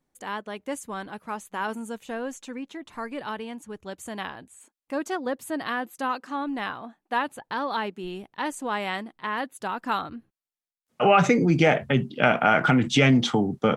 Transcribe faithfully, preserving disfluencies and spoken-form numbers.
ad like this one across thousands of shows to reach your target audience with Libsyn Ads. Go to libsyn ads dot com now. That's L I B S Y N ads dot com. Well, I think we get a, a, a kind of gentle but